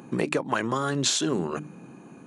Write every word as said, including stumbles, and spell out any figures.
make up my mind soon.